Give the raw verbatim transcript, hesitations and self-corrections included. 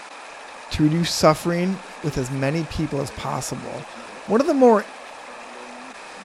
to reduce suffering with as many people as possible. One of the more